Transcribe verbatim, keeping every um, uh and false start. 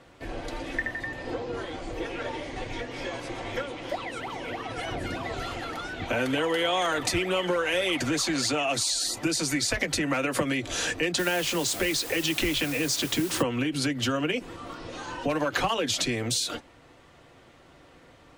And there we are, team number eight. This is uh, this is the second team, rather, from the International Space Education Institute from Leipzig, Germany. One of our college teams.